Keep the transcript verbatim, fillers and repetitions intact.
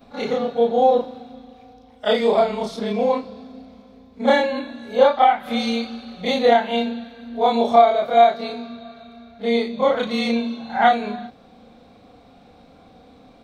هذه القبور أيها المسلمون من يقع في بدع ومخالفات لبعد عن